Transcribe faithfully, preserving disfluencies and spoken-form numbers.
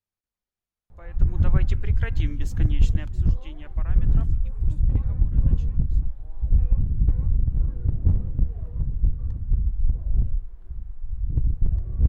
Поэтому давайте прекратим бесконечное обсуждение параметров и пусть переговоры начнутся.